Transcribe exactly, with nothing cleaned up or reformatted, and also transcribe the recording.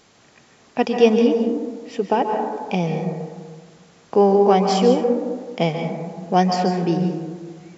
Patidyandi, Supat, and Goh Guan Xiu and Wan Soon Bee.